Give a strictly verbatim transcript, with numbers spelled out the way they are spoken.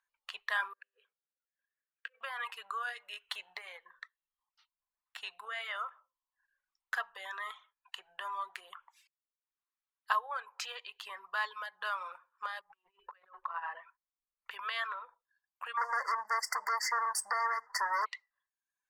kitamagi ki bene kigoyogi ki del kigweyo ka bene kidongogi awon tye i kin bal madongo ma abili kwedo kwara pi meno Criminal Investigations Directorate